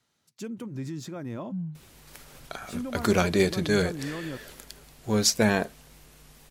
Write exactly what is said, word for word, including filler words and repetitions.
좀 좀 늦은 시간이에요. A good idea to do it was that